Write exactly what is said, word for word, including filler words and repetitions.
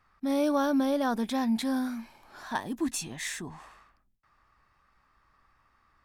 没完没了的战争还不结束。